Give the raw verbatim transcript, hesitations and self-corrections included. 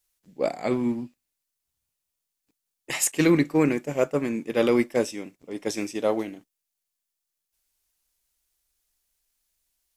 Wow. Es que lo único bueno de Tajada también era la ubicación. La ubicación sí era buena.